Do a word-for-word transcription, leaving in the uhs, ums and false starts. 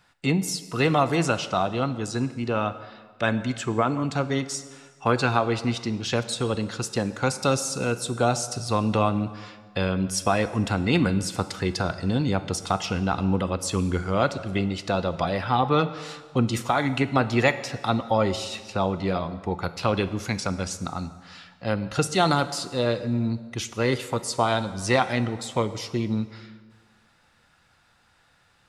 ins Bremer Weserstadion. Wir sind wieder beim B zwei Run unterwegs. Heute habe ich nicht den Geschäftsführer, den Christian Kösters, äh, zu Gast, sondern ähm, zwei UnternehmensvertreterInnen. Ihr habt das gerade schon in der Anmoderation gehört, wen ich da dabei habe. Und die Frage geht mal direkt an euch, Claudia und Burkhard. Claudia, du fängst am besten an. Ähm, Christian hat äh, im Gespräch vor zwei Jahren sehr eindrucksvoll beschrieben,